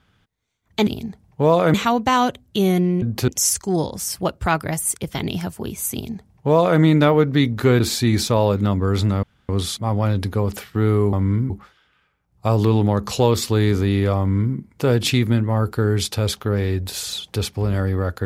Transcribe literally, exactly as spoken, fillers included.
I mean, well, I'm, how about in to, schools? What progress, if any, have we seen? Well, I mean, that would be good to see solid numbers. And I was I wanted to go through um, a little more closely the um, the achievement markers, test grades, disciplinary records.